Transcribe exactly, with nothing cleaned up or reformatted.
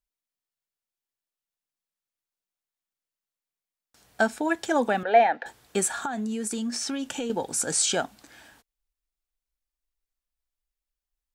A four kilogram lamp is hung using three cables as shown.